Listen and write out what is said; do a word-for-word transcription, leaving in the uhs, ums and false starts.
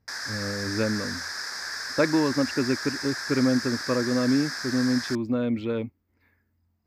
ze mną. Tak było na przykład z eksperymentem z paragonami. W pewnym momencie uznałem, że